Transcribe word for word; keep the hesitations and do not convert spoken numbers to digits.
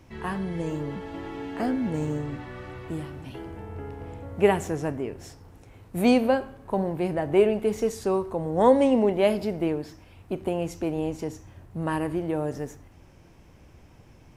Amém, amém e amém. Graças a Deus. Viva como um verdadeiro intercessor, como um homem e mulher de Deus e tenha experiências maravilhosas